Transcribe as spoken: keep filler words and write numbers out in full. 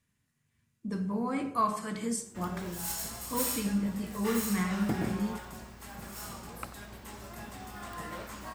The boy offered his bottle, hoping that the old man would believe him.